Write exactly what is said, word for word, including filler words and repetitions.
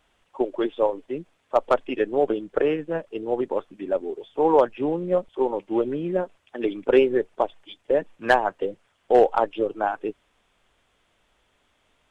con quei soldi fa partire nuove imprese e nuovi posti di lavoro. Solo a giugno sono duemila le imprese partite, nate o aggiornate.